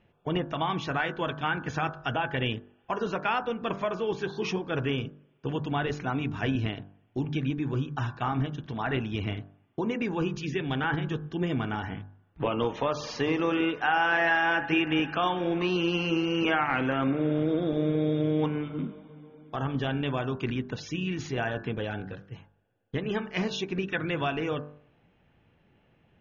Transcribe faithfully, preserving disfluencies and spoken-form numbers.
उन्हें तमाम शराइत और अरकान के साथ अदा करें और जो ज़कात उन पर फर्ज हो उसे खुश होकर दें, तो वो तुम्हारे इस्लामी भाई हैं, उनके लिए भी वही अहकाम है जो तुम्हारे लिए हैं, उन्हें भी वही चीजें मना हैं जो तुम्हें मना हैं। वनुफ़स्सिलुल आयाति लिक़ौमिन यअलमून, और हम जानने वालों के लिए तफसील से आयतें बयान करते हैं, यानी हम अहद शिकनी करने वाले और